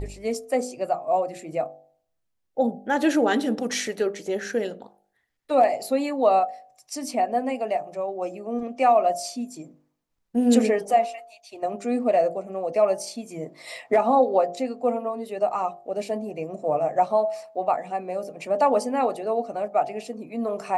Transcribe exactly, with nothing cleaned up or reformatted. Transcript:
就直接再洗个澡，然后我就睡觉。哦，那就是完全不吃就直接睡了吗？对，所以我之前的那个两周，我一共掉了七斤。就是嗯在身体体能追回来的过程中，我掉了七斤，然后我这个过程中就觉得啊，我的身体灵活了，然后我晚上还没有怎么吃饭，但我现在我觉得我可能是把这个身体运动开